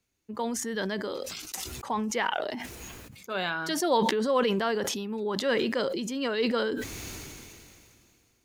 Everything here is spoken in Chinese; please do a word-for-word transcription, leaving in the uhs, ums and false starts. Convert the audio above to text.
公司的那个框架了、欸。对啊，就是我比如说我领到一个题目，我就有一个已经有一个